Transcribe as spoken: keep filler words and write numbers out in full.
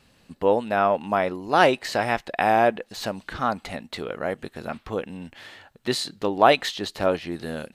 Now my likes, I have to add some content to it, right? Because I'm putting this, the likes just tells you the